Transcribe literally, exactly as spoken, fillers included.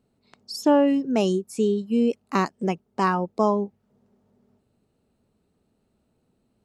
雖未至於壓力爆煲